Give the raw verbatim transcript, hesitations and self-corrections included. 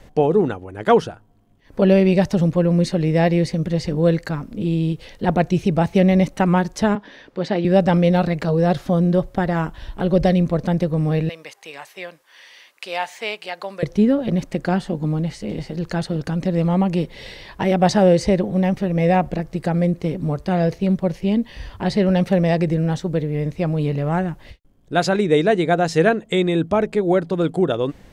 por una buena causa. El pueblo de Bigasto es un pueblo muy solidario y siempre se vuelca, y la participación en esta marcha pues ayuda también a recaudar fondos para algo tan importante como es la investigación, que hace, que ha convertido, en este caso, como en ese, es el caso del cáncer de mama, que haya pasado de ser una enfermedad prácticamente mortal al cien por cien a ser una enfermedad que tiene una supervivencia muy elevada. La salida y la llegada serán en el Parque Huerto del Cura, donde